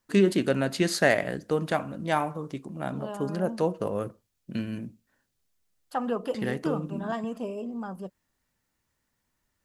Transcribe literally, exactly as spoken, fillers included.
Khi chỉ cần là chia sẻ tôn trọng lẫn nhau thôi thì cũng là một phương rất là Vâng. tốt rồi. Ừ. Trong điều kiện Thì đấy lý tôi. tưởng thì nó là như thế, nhưng mà việc